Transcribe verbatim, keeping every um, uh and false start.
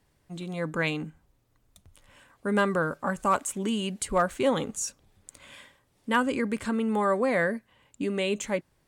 in your brain. Remember, our thoughts lead to our feelings. Now that you're becoming more aware, you may try